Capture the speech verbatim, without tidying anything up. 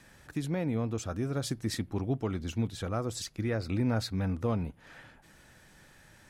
Κτισμένη όντως αντίδραση της Υπουργού Πολιτισμού της Ελλάδος, της κυρίας Λίνας Μενδώνη.